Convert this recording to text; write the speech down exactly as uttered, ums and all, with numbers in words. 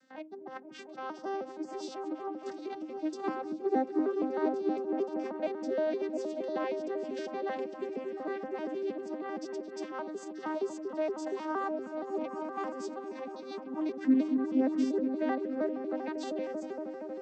Jetzt vielleicht viel schneller entwickeln können, weil wir jetzt so ein digitales Kreisnetz haben, wo sich Moleküle hin und her bewegen können und ganz schnell sind.